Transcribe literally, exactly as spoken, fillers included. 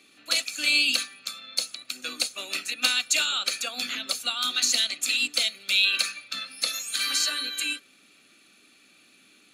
with glee. Those bones in my jaw don't have a flaw, my shiny teeth and me. My shiny teeth.